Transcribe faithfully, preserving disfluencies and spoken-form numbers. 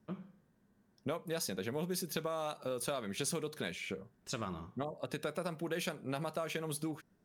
No jasně, takže mohl by si třeba, co já vím, že se ho dotkneš. Třeba no. No a ty ta tam půjdeš a nahmatáš jenom vzduch